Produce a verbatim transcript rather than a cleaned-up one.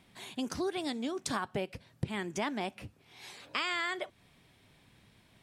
including a new topic, pandemic, and